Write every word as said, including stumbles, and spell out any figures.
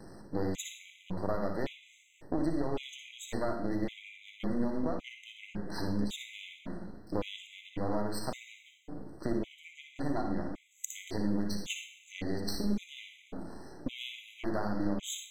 돌아가되 오직 여호와가 너희에게 명령과 반드시 너 여호와를 사랑하고 그의 행함이라 되는 것이 내게 친구이다 하며